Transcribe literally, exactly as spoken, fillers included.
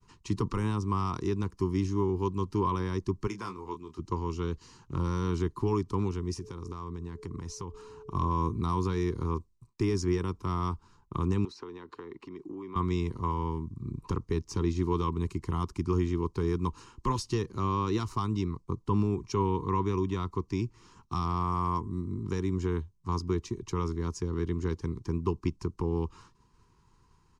či to pre nás má jednak tú výživovú hodnotu, ale aj tú pridanú hodnotu toho, že, že kvôli tomu, že my si teraz dávame nejaké mäso, naozaj tie zvieratá nemuseli nejakými újmami trpieť celý život alebo nejaký krátky, dlhý život, to je jedno. Proste ja fandím tomu, čo robia ľudia ako ty a verím, že vás bude čoraz viacej a verím, že aj ten, ten dopyt po